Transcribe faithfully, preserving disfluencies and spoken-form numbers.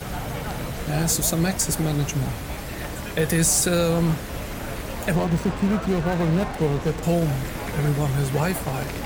Yeah, so some access management. It is um, about the security of our network at home. Everyone has Wi-Fi.